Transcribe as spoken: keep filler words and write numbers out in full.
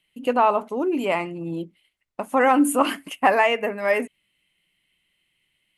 كده على طول يعني. فرنسا كالعادة بنبقى عايزين.